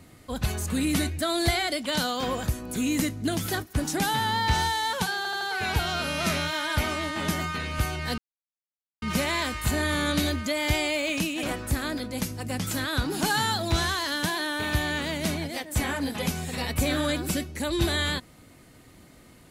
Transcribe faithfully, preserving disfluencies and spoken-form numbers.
Squeeze it, don't let it go. Tease it, no self-control. I got time today. I got time today. I got time. Oh, I, I got time today. I, got I can't time. wait to come out.